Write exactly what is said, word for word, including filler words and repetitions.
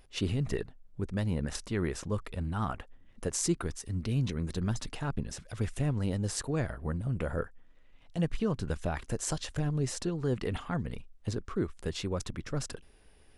She hinted, with many a mysterious look and nod, that secrets endangering the domestic happiness of every family in the square were known to her, and appealed to the fact that such families still lived in harmony as a proof that she was to be trusted.